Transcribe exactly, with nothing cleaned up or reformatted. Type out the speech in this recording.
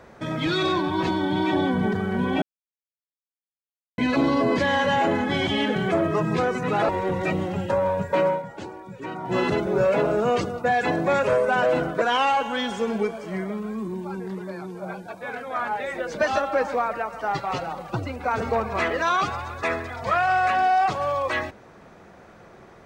Special request for our Black Star Baller. I think I'll go, man, you know? Whoa!